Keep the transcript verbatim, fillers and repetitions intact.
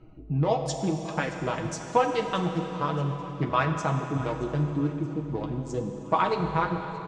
Nord Stream Pipelines von den Amerikanern gemeinsam mit den Norwegern durchgeführt worden sind. Vor einigen Tagen